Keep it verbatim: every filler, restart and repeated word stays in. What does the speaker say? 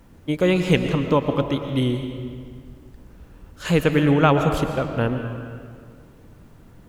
นี่ก็ยังเห็นทำตัวปกติดีใครจะไปรู้เราว่าเขาคิดแบบนั้น